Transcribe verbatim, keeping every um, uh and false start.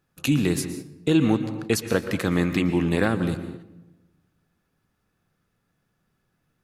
Quiles, Helmut es prácticamente invulnerable.